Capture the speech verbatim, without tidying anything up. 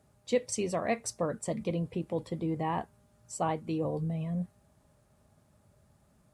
Gypsies are experts at getting people to do that, sighed the old man.